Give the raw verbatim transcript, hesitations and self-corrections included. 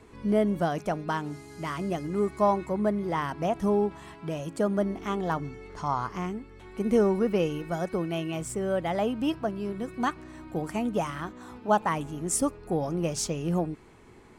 nên vợ chồng Bằng đã nhận nuôi con của Minh là bé Thu để cho Minh an lòng thọ án. Kính thưa quý vị, vở tuồng này ngày xưa đã lấy biết bao nhiêu nước mắt của khán giả qua tài diễn xuất của nghệ sĩ Hùng.